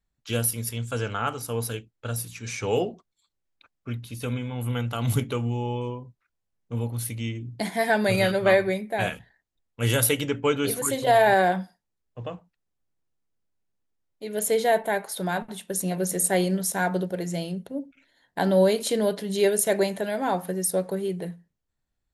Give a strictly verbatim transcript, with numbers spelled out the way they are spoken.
dia assim, sem fazer nada, só vou sair pra assistir o show, porque se eu me movimentar muito, eu vou, não vou conseguir fazer Amanhã não vai não. aguentar. É, mas já sei que depois do E você esforço. já, Opa. e você já tá acostumado, tipo assim, a você sair no sábado, por exemplo, à noite, e no outro dia você aguenta normal fazer sua corrida?